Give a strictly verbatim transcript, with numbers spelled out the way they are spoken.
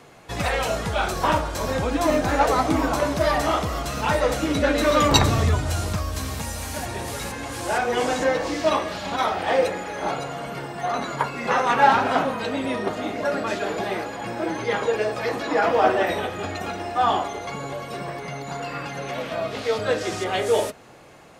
我就他把护身在，还有地的这个用。来，我们的机动啊，哎，拿完了，我们的秘密武器这么强嘞，两个人才是两碗嘞，哦，你比我更姐姐还弱。